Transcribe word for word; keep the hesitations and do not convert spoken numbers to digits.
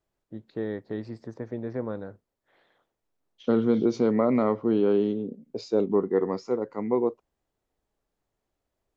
¿Y qué, qué hiciste este fin de semana? El fin de semana fui ahí este, al Burger Master acá en Bogotá.